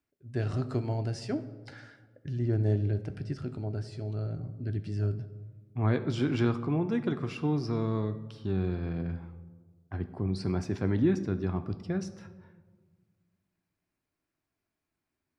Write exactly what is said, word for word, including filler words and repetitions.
Des recommandations? Lionel, ta petite recommandation de, de l'épisode? Ouais, j'ai j'ai recommandé quelque chose euh, qui est avec quoi nous sommes assez familiers, c'est-à-dire un podcast.